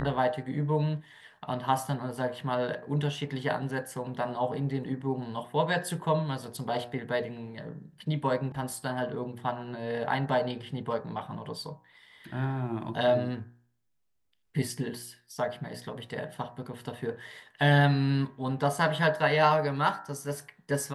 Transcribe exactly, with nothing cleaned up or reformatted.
anderweitige Übungen und hast dann, sage ich mal, unterschiedliche Ansätze, um dann auch in den Übungen noch vorwärts zu kommen. Also zum Beispiel bei den äh, Kniebeugen kannst du dann halt irgendwann äh, einbeinige Kniebeugen machen oder so. Ah, okay. Ähm, Pistols, sag ich mal, ist, glaube ich, der Fachbegriff dafür. Ähm, und das habe ich halt drei Jahre gemacht. Das, das, das